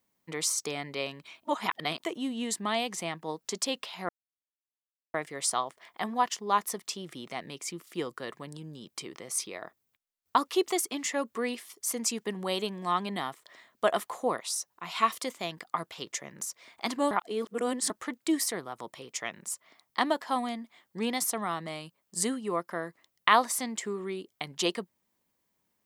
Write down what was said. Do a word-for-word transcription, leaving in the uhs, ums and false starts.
understanding that you use my example to take care of yourself and watch lots of T V that makes you feel good when you need to this year. I'll keep this intro brief since you've been waiting long enough, but of course, I have to thank our patrons, and more our producer-level patrons, Emma Cohen, Rena Sarame, Zoo Yorker, Allison Turi, and Jacob